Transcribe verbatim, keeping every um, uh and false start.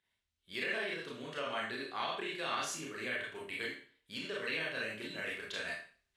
இரண்டாயிரத்து மூன்றாம் ஆண்டு ஆப்பிரிக்க ஆசிய விளையாட்டுப் போட்டிகள் இந்த விளையாட்டரங்கில் நடைபெற்றன.